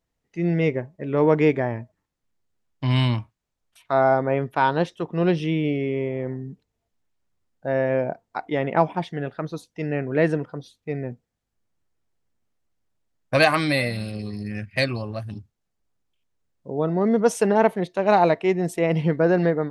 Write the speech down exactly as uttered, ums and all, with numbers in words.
ستين ميجا اللي هو جيجا يعني. امم. فما ينفعناش تكنولوجي آه، يعني اوحش من ال خمسة وستين نانو، لازم ال خمسة وستين نانو. طب يا عم، حلو والله. هو المهم بس نعرف نشتغل على كيدنس يعني بدل ما يبقى